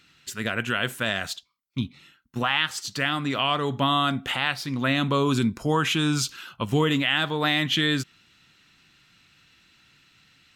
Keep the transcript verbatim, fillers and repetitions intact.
So they got to drive fast. He blasts down the Autobahn, passing Lambos and Porsches, avoiding avalanches.